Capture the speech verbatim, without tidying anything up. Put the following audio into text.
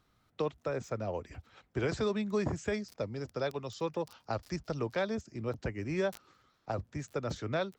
torta de zanahoria. Pero ese domingo dieciséis también estará con nosotros artistas locales y nuestra querida artista nacional,